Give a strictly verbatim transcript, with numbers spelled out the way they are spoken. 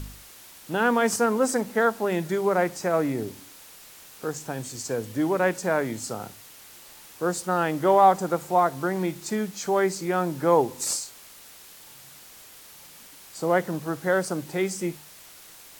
Now, my son, listen carefully and do what I tell you. First time she says, do what I tell you, son. Verse nine, go out to the flock, bring me two choice young goats, so I can prepare some tasty